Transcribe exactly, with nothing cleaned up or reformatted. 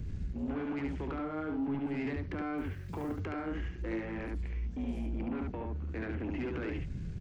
muy, muy enfocadas, muy, muy directas, cortas eh, y, y muy pop en el sentido tradicional.